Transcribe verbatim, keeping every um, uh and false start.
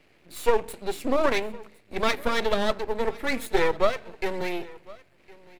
So t- this morning, you might find it odd that we're going to preach there, but in the